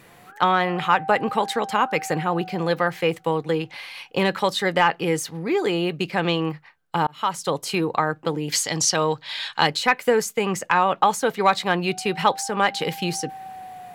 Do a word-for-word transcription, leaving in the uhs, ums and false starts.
on hot-button cultural topics and how we can live our faith boldly in a culture that is really becoming uh, hostile to our beliefs. And so uh, check those things out. Also, if you're watching on YouTube, helps so much if you subscribe.